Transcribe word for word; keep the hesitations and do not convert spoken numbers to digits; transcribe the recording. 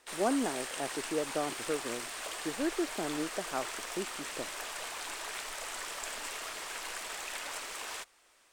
One night after she had gone to her room, she heard her son leave the house with hasty steps.